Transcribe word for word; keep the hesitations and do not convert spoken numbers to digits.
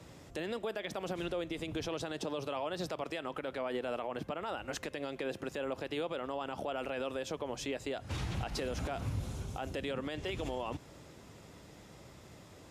Teniendo en cuenta que estamos a minuto veinticinco y solo se han hecho dos dragones, esta partida no creo que vaya a ir a dragones para nada. No es que tengan que despreciar el objetivo, pero no van a jugar alrededor de eso como sí hacía H dos K anteriormente y como